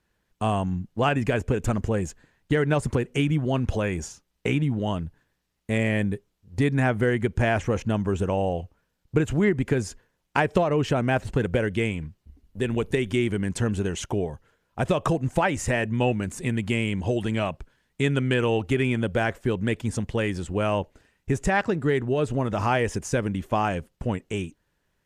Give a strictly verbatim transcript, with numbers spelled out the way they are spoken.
Um, a lot of these guys played a ton of plays. Garrett Nelson played eighty-one plays, eighty-one, and didn't have very good pass rush numbers at all. But it's weird because I thought O'Shawn Mathis played a better game than what they gave him in terms of their score. I thought Colton Feist had moments in the game holding up in the middle, getting in the backfield, making some plays as well. His tackling grade was one of the highest at seventy-five point eight.